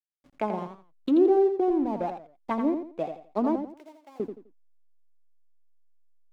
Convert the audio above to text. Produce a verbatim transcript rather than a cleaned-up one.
から黄色い線まで下がってお待ちください。